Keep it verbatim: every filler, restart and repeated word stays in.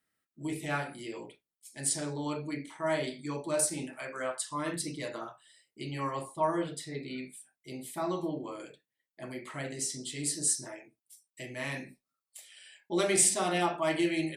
without yield. And so, Lord, we pray your blessing over our time together in your authoritative, infallible word. And we pray this in Jesus' name. Amen. Well, let me start out by giving